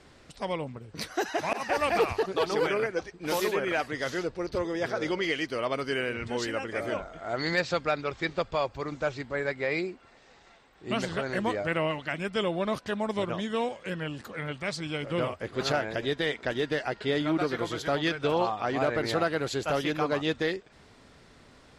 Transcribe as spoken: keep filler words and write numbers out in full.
estaba el hombre. ¡Va la pelota! No, no, Seguro que no, no tiene ni la aplicación después de todo lo que viaja. Digo Miguelito, ahora no tiene en el móvil la aplicación. A mí me soplan doscientos pavos por un taxi para ir de aquí a ahí. No, si hemos, pero Cañete, lo bueno es que hemos dormido no. en, el, en el taxi ya y todo. No, escucha, ah, Cañete, Cañete, aquí hay uno que nos está oyendo. Ah, hay una persona mía. que nos está oyendo, Cañete.